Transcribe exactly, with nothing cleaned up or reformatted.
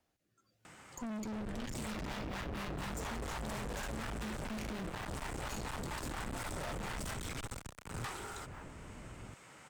Continuar